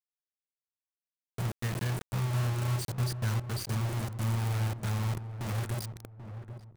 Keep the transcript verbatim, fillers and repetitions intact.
campus